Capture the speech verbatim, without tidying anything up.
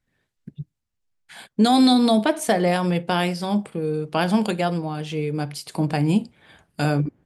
Non, non, non, pas de salaire, mais par exemple, euh, par exemple, regarde-moi, j'ai ma petite compagnie.